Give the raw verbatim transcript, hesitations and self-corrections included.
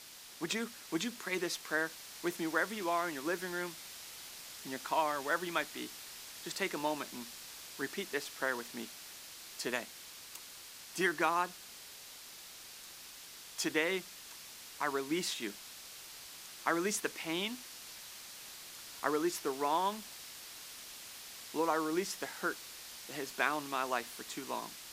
Would you, would you pray this prayer with me wherever you are, in your living room, in your car, wherever you might be? Just take a moment and repeat this prayer with me today. Dear God, today I release you. I release the pain. I release the wrong. Lord, I release the hurt that has bound my life for too long.